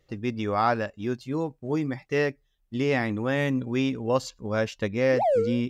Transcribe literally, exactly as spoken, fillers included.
فيديو على يوتيوب ومحتاج لعنوان ووصف وهاشتاجات